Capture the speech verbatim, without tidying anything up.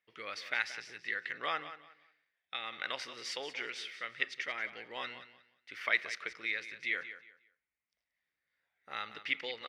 will go as fast as the deer can run. Um, and also the soldiers from his tribe will run to fight as quickly as the deer. Um, the people